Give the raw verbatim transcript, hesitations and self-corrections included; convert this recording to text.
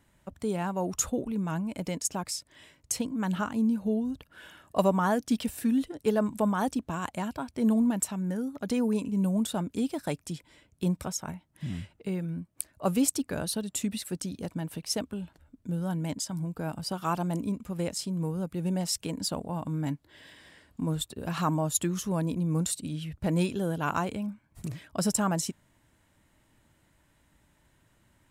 det er, hvor utrolig mange af den slags ting, man har inde i hovedet, og hvor meget de kan fylde, eller hvor meget de bare er der. Det er nogen, man tager med, og det er jo egentlig nogen, som ikke rigtig ændrer sig. Mm. Øhm, og hvis de gør, så er det typisk fordi, at man for eksempel møder en mand, som hun gør, og så retter man ind på hver sin måde, og bliver ved med at skændes over, om man må hamre støvsugeren ind i mundst i panelet eller ej. Ikke? Mm. Og så tager man sit